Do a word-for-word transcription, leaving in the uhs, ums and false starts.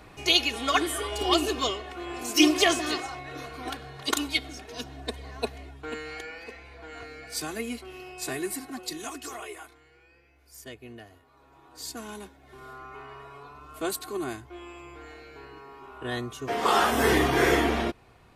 Take it's not Listen possible. It's injustice. Injustice. साला ये silencer इतना चिल्ला क्यों रहा है यार? Second आया. साला. First कौन आया? Rancho.